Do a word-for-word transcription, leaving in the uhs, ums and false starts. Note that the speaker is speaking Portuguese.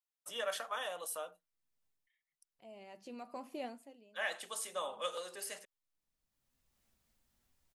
era chamar ela, sabe? É, tinha uma confiança ali, né? É, tipo assim, não, eu, eu tenho certeza